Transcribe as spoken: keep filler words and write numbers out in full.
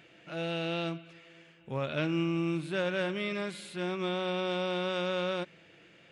وأنزل من السماء